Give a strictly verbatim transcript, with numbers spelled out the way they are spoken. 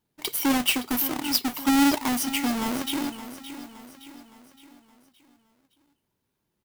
Theatrical films were planned as a trilogy.